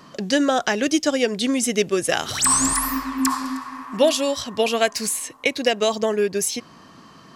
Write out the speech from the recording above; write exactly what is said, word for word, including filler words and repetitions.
Demain à l'auditorium du Musée des Beaux-Arts. Bonjour, bonjour à tous. Et tout d'abord dans le dossier